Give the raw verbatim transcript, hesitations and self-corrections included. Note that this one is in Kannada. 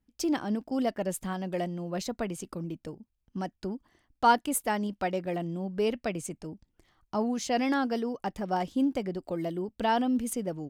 ಹೆಚ್ಚಿನ ಅನುಕೂಲಕರ ಸ್ಥಾನಗಳನ್ನು ವಶಪಡಿಸಿಕೊಂಡಿತು ಮತ್ತು ಪಾಕಿಸ್ತಾನಿ ಪಡೆಗಳನ್ನು ಬೇರ್ಪಡಿಸಿತು, ಅವು ಶರಣಾಗಲು ಅಥವಾ ಹಿಂತೆಗೆದುಕೊಳ್ಳಲು ಪ್ರಾರಂಭಿಸಿದವು.